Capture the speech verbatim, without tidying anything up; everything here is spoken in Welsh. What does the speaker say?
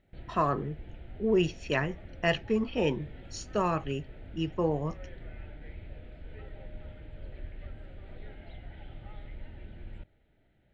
hon weithiau erbyn hyn stori i fod.